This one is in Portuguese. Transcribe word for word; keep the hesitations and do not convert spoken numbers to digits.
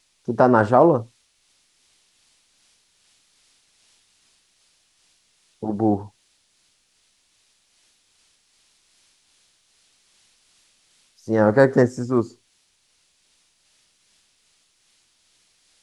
Tu tá na jaula? O burro. Sim, é, o que é que tem esses ursos?